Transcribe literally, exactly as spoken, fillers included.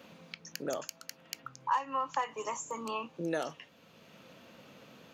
No. I'm more fabulous than you. No.